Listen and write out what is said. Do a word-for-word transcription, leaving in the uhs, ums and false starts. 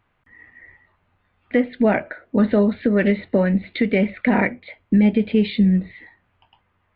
This work was also a response to Descartes' "Meditations".